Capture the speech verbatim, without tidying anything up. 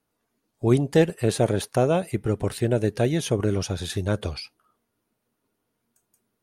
Winter es arrestada y proporciona detalles sobre los asesinatos.